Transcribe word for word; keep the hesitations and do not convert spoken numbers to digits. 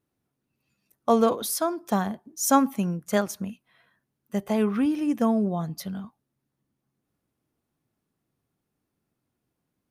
Although sometimes something tells me that I really don't want to know.